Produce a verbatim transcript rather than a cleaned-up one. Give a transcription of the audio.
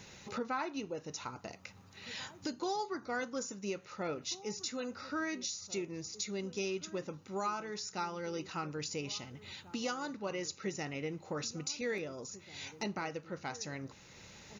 provide you with a topic. The goal, regardless of the approach, is to encourage students to engage with a broader scholarly conversation beyond what is presented in course materials and by the professor in